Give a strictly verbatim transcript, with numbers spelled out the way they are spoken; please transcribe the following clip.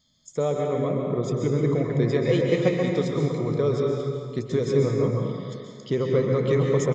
Estaba bien normal, pero simplemente como que te decían: "Hey, deja", y entonces como que volteabas y decías: "¿Qué estoy haciendo, no? Quiero pe no quiero pasar